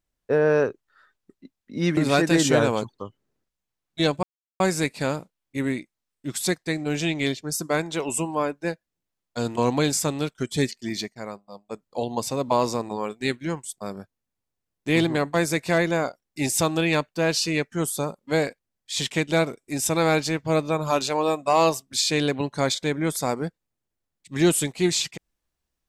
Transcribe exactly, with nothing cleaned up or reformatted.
e, iyi bir şey Zaten değil şöyle yani bak. çok da. Bu yapay zeka gibi yüksek teknolojinin gelişmesi bence uzun vadede e, normal insanları kötü etkileyecek her anlamda. Olmasa da bazı anlamlarda. Niye biliyor musun abi? Hı Diyelim hı. yapay zeka ile insanların yaptığı her şeyi yapıyorsa ve şirketler insana vereceği paradan harcamadan daha az bir şeyle bunu karşılayabiliyorsa abi biliyorsun ki